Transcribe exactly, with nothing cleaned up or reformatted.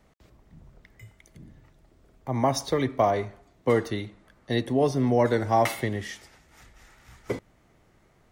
A masterly pie, Bertie, and it wasn't more than half finished.